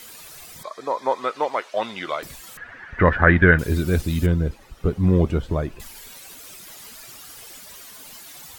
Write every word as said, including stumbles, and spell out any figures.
not not not like on you, like, Josh, how you doing? Is it this? Are you doing this? But more just like,